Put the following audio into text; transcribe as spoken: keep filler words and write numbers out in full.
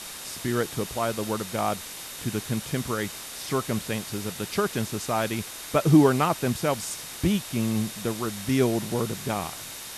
Spirit to apply the Word of God to the contemporary circumstances of the church and society, but who are not themselves speaking the revealed Word of God.